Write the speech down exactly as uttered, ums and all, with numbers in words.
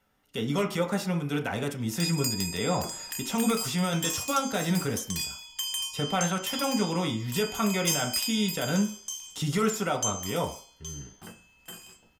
이걸 기억하시는 분들은 나이가 좀 있으신 분들인데요. 천구백구십 년대 초반까지는 그랬습니다. 재판에서 최종적으로 유죄 판결이 난 피의자는 기결수라고 하고요. 음.